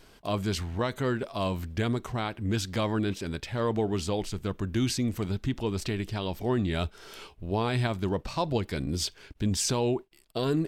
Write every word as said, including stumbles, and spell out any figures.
of this record of Democrat misgovernance and the terrible results that they're producing for the people of the state of California, why have the Republicans been so un